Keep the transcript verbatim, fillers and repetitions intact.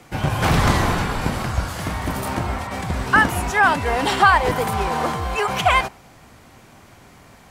I'm stronger and hotter than you. You can't...